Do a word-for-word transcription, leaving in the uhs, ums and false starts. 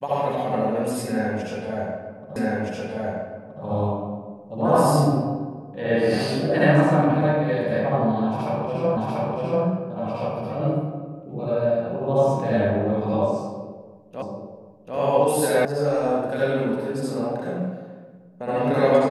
بحر الأحمر قدام سيناء مش شغال. سيناء مش شغال. اه خلاص. آه، يعني انا مثلا محتاج تقريبا عشرة عشرة عشرة عشرة عشرة ألف والباص بتاعه وخلاص. اه اه بص يعني إذا بتكلم الموتيل مثلا ممكن، فأنا ممكن أبقى